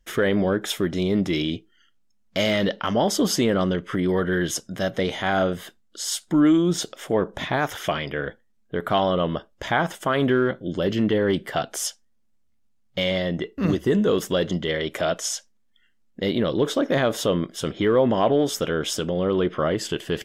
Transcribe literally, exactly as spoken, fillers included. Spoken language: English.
frameworks for D and D. And I'm also seeing on their pre-orders that they have sprues for Pathfinder. They're calling them Pathfinder Legendary Cuts. And mm. within those Legendary Cuts, you know, it looks like they have some, some hero models that are similarly priced at fifty